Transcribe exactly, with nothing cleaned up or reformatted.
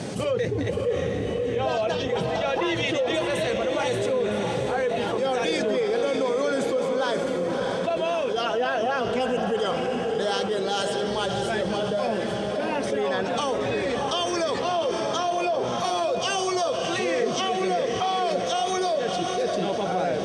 Yo, D V D, big up yourself, but the one is true. Yo, D V D, you don't know, Rolling Stones for life. Come on! Yeah, yeah, yeah, Kevin video. They are getting last in Majesty, Mother. Clean and out. Oh, look! Oh, oh, look! Oh, oh, look! Clean! Oh, look! Oh, oh, look!